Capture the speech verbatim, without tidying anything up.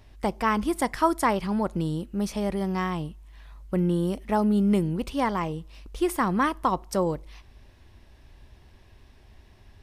แต่การที่จะเข้าใจทั้งหมดนี้ไม่ใช่เรื่องง่ายวันนี้เรามีหนึ่งวิทยาลัยที่สามารถตอบโจทย์